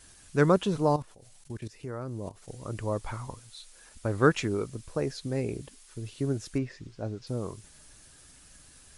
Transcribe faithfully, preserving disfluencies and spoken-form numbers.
There much is lawful, which is here unlawful unto our powers, by virtue of the place made for the human species as its own.